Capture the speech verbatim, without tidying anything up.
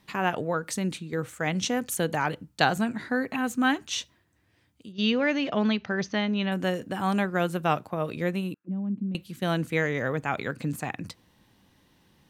how that works into your friendship so that it doesn't hurt as much. You are the only person, you know, the, the Eleanor Roosevelt quote, you're the, no one can make you feel inferior without your consent.